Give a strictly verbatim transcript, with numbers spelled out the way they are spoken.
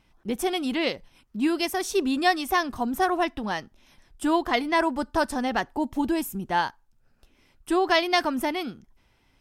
매체는 이를 뉴욕에서 십이 년 이상 검사로 활동한 조 갈리나로부터 전해받고 보도했습니다. 조 갈리나 검사는